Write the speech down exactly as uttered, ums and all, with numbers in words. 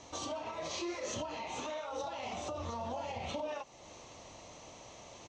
Swag shit, swag, swag, swag, swag, swag.